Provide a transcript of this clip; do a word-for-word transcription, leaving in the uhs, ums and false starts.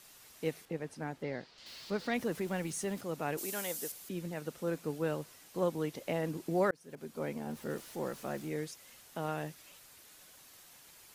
if if it's not there. But frankly, if we want to be cynical about it, we don't have to even have the political will globally to end wars that have been going on for four or five years. Uh,